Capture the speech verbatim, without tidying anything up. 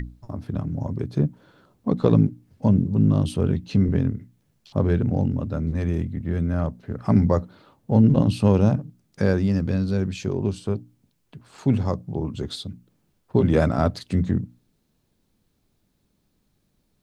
filan muhabbeti. Bakalım on, bundan sonra kim benim haberim olmadan nereye gidiyor, ne yapıyor. Ama bak, ondan sonra eğer yine benzer bir şey olursa full haklı olacaksın. Full yani artık, çünkü